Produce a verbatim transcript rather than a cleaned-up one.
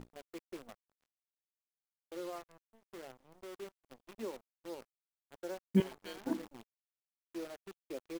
なってきています。これは水素や燃料電池の事業と新しいために必要な知識や経